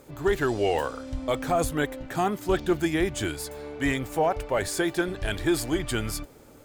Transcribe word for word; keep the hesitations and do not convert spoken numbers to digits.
Greater War, a cosmic conflict of the ages being fought by Satan and his legions